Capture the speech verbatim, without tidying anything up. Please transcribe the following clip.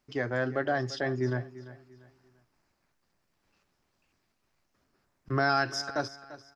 किया था Albert Einstein जी ने। मैं आर्ट्स का